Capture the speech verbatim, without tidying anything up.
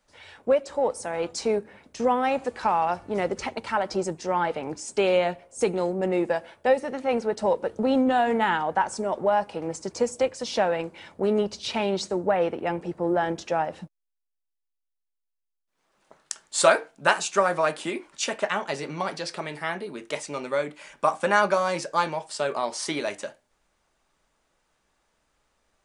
We're taught, sorry, to drive the car, you know, the technicalities of driving, steer, signal, manoeuvre. Those are the things we're taught, but we know now that's not working. The statistics are showing we need to change the way that young people learn to drive. So, that's Drive I Q. Check it out, as it might just come in handy with getting on the road. But for now, guys, I'm off, so I'll see you later.